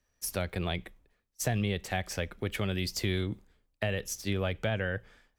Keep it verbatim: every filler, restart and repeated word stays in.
stuck and like send me a text like, which one of these two edits do you like better?